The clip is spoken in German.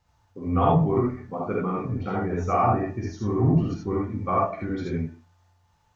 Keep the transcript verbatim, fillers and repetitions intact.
Von Naumburg wandert man entlang der Saale bis zur Rudelsburg in Bad Kösen.